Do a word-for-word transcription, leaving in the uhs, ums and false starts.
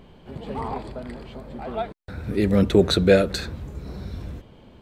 Everyone talks about